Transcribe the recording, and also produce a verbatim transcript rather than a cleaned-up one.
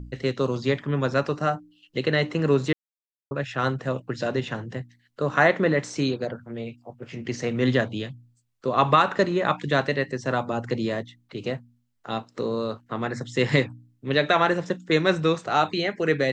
थे तो रोजिएट में मजा तो था, लेकिन आई थिंक रोजिएट थोड़ा शांत है और कुछ ज्यादा शांत है। तो हाइट में लेट्स सी अगर हमें अपॉर्चुनिटी सही मिल जाती है तो आप बात करिए, आप तो जाते रहते सर, आप बात करिए आज, ठीक है। आप तो हमारे सबसे मुझे लगता है हमारे सबसे फेमस दोस्त आप ही हैं पूरे बैच